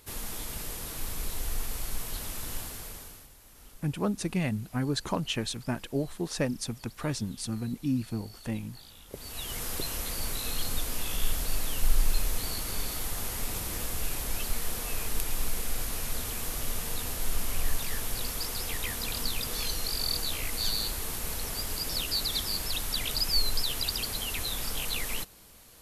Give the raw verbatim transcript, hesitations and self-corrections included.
And once again I was conscious of that awful sense of the presence of an evil thing.